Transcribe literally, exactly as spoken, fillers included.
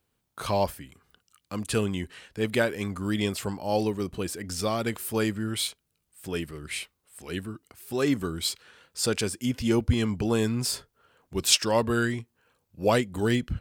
coffee. I'm telling you, they've got ingredients from all over the place. Exotic flavors, flavors, flavor, flavors, such as Ethiopian blends with strawberry, white grape,